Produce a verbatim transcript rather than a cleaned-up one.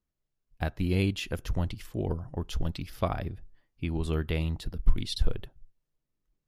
At the age of twenty-four or twenty-five, he was ordained to the priesthood.